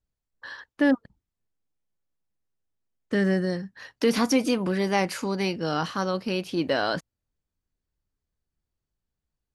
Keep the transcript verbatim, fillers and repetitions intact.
对对对对对，他最近不是在出那个 Hello Kitty 的。